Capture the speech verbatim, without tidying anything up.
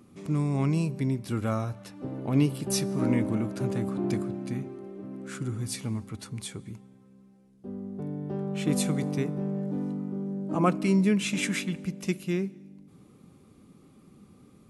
কোনো অনেক বিনিদ্র রাত, অনেক ইচ্ছে পূরণের গোলক ধাঁধায় ঘুরতে ঘুরতে শুরু হয়েছিল আমার প্রথম ছবি। সেই ছবিতে আমার তিনজন শিশু শিল্পীর থেকে